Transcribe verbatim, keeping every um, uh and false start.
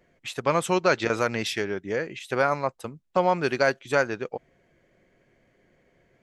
İşte bana sordu da cihazlar ne işe yarıyor diye. İşte ben anlattım. Tamam dedi, gayet güzel dedi.